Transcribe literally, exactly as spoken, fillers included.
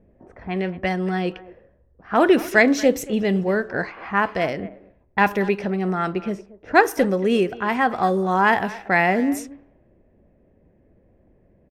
It's kind of been like, how do friendships even work or happen after becoming a mom? Because trust and believe, I have a lot of friends